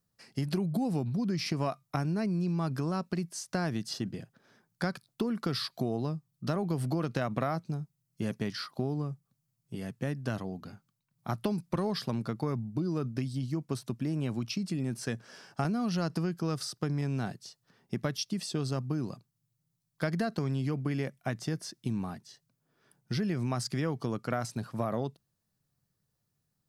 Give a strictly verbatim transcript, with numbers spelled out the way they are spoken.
И другого будущего она не могла представить себе. Как только школа, дорога в город и обратно, и опять школа, и опять дорога. О том прошлом, какое было до ее поступления в учительницы, она уже отвыкла вспоминать и почти все забыла. Когда-то у нее были отец и мать. Жили в Москве около Красных ворот.